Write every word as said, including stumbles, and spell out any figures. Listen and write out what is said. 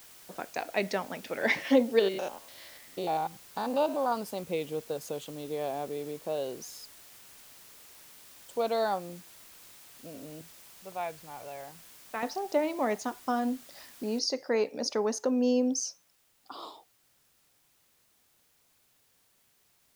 fucked up. I don't like Twitter. I really don't. Yeah, I'm glad we're on the same page with this social media, Abby, because Twitter, um, mm-mm, the vibe's not there. Vibes aren't there anymore. It's not fun. We used to create Mister Whiskum memes. Oh.